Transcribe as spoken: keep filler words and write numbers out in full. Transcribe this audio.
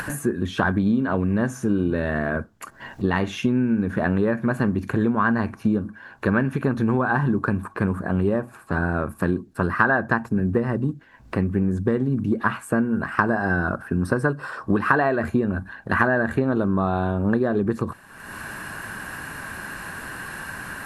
الناس الشعبيين او الناس اللي اللي عايشين في ارياف مثلا بيتكلموا عنها كتير. كمان فكره ان هو اهله كان كانوا في ارياف، ف... فال- فالحلقه بتاعت النداهه دي كان بالنسبه لي دي احسن حلقه في المسلسل. والحلقه الاخيره الحلقه الاخيره لما رجع لبيت